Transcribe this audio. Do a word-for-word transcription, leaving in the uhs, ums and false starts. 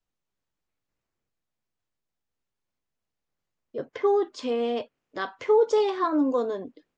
야, 표제, 나 표제하는 거는